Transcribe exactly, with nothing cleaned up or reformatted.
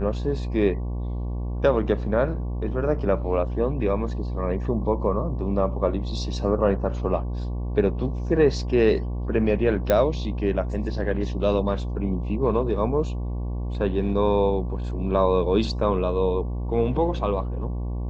No sé, es que, claro, porque al final es verdad que la población, digamos que se organiza un poco, ¿no? Ante un apocalipsis se sabe organizar sola. Pero ¿tú crees que premiaría el caos y que la gente sacaría su lado más primitivo, ¿no? Digamos, o sea, yendo pues un lado egoísta, un lado como un poco salvaje, ¿no?